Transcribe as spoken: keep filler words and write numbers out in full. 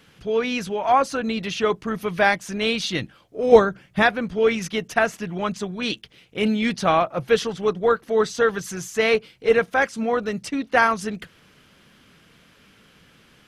Employees will also need to show proof of vaccination or have employees get tested once a week. In Utah, officials with Workforce Services say it affects more than two thousand